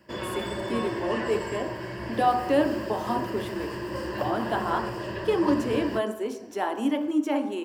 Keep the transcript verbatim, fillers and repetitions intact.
صحت کی رپورٹ دیکھ کر ڈاکٹر بہت خوش ہوئے اور کہا کہ مجھے ورزش جاری رکھنی چاہیے۔